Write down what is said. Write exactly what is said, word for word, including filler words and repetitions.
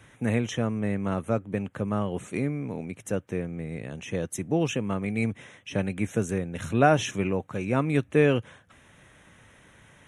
התנהל שם מאבק בין כמה רופאים ומקצת מאנשי הציבור שמאמינים שהנגיף הזה נחלש ולא קיים יותר.